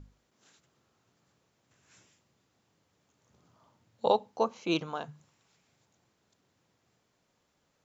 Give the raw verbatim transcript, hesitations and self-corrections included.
окко фильмы